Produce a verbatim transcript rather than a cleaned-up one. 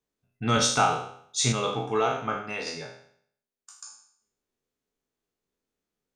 No és tal, sinó la popular magnèsia.